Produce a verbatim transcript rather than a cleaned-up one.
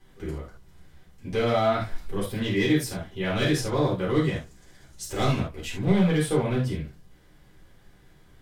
Тылок. Да, просто не верится, и она рисовала в дороге. Странно, почему я нарисован один?